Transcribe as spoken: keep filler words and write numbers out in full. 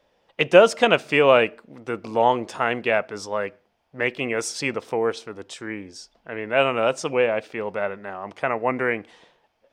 It does kind of feel like the long time gap is like making us see the forest for the trees. I mean, I don't know. That's the way I feel about it now. I'm kind of wondering,